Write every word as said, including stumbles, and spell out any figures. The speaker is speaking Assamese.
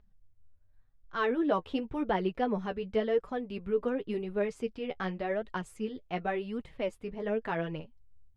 আৰু লখিমপুৰ বালিকা মহাবিদ্যালয়খন ডিব্ৰুগড় ইউনিভাৰ্ছিটিৰ আণ্ডাৰত আছিল এবাৰ ইউথ ফেষ্টিভেলৰ কাৰণে।